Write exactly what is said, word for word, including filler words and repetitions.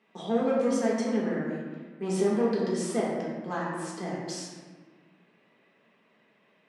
The whole of this itinerary resembled a descent of black steps.